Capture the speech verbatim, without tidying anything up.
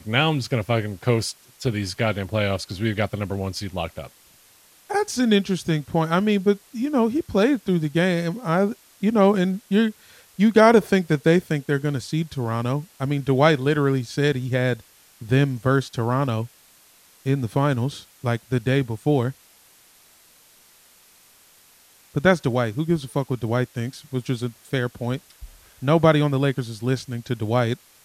now I'm just going to fucking coast to these goddamn playoffs because we've got the number one seed locked up. That's an interesting point. I mean, but, you know, he played through the game. I, you know, and you're, you got to think that they think they're going to seed Toronto. I mean, Dwight literally said he had them versus Toronto in the finals, like the day before. But that's Dwight. Who gives a fuck what Dwight thinks, which is a fair point. Nobody on the Lakers is listening to Dwight.